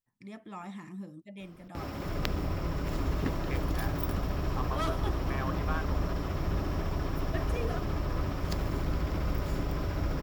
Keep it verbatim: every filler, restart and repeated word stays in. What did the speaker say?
เรียบร้อยหางเหินกระเด็นกระดอนไปเลยเก่งนะเอามาฝึกแมวที่บ้านผมจริงเหรอ